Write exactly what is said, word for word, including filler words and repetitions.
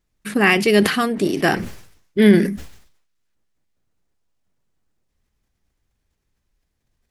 出来这个汤底的。嗯。